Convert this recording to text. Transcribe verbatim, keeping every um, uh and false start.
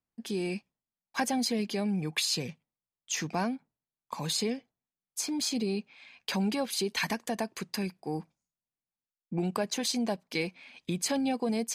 여기 화장실 겸 욕실, 주방, 거실, 침실이 경계 없이 다닥다닥 붙어있고 문과 출신답게 이천여 권의